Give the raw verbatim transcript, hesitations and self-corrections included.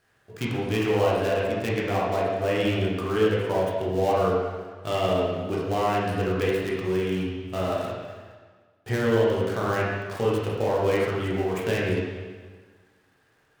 people visualize that. If you think about like laying a grid across the water um, with lines that are basically uh, parallel to the current, close to far away from you, what we're saying is